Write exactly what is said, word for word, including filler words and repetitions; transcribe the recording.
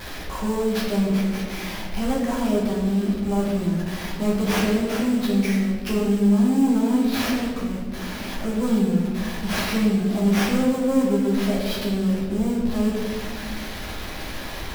Koğuştan, hele gayedan modern, neredeyse konuşun, durmanın noise circle, a woman, a string, and a silver ruby with that string, moon plate,